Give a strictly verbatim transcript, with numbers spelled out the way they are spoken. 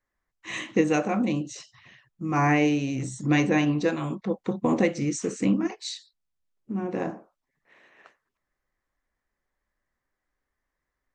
Exatamente. Mas mas a Índia não, por por conta disso, assim, mas nada